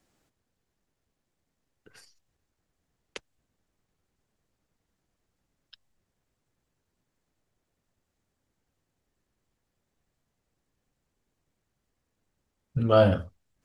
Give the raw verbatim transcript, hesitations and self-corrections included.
Vaya.